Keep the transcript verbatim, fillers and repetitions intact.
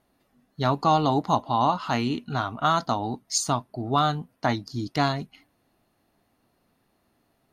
有個老婆婆喺南丫島索罟灣第二街